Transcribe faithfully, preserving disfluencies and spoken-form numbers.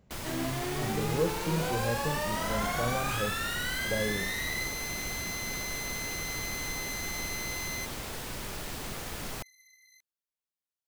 And the worst thing to happen is when someone has diarrhea.